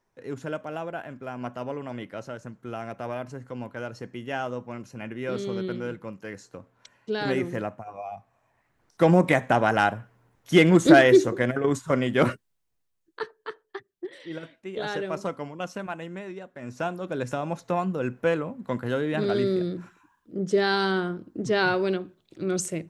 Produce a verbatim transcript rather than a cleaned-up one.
eh, usé la palabra en plan matábalo una mica, ¿sabes? En plan atabalarse es como quedarse pillado, ponerse nervioso, depende Mm, del contexto. Y me dice claro. la pava, ¿cómo que atabalar? ¿Quién usa eso? Que no lo uso ni yo. Y la tía se Claro. pasó como una semana y media pensando que le estábamos tomando el pelo con que yo vivía en Galicia. Mm, ya, ya, bueno, no sé.